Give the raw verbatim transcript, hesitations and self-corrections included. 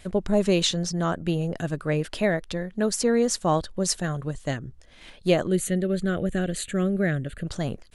simple privations not being of a grave character, no serious fault was found with them. Yet Lucinda was not without a strong ground of complaint.